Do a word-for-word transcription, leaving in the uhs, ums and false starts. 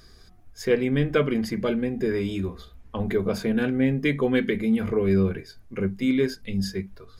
Se alimenta principalmente de higos, aunque ocasionalmente come pequeños roedores, reptiles e insectos.